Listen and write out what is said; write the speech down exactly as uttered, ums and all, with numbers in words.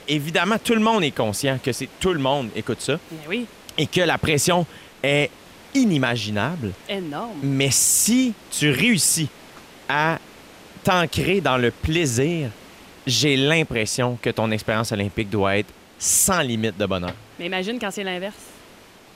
Évidemment, tout le monde est conscient que c'est tout le monde écoute ça. Mais oui. Et que la pression est inimaginable. Énorme. Mais si tu réussis à t'ancrer dans le plaisir, j'ai l'impression que ton expérience olympique doit être sans limite de bonheur. Mais imagine quand c'est l'inverse.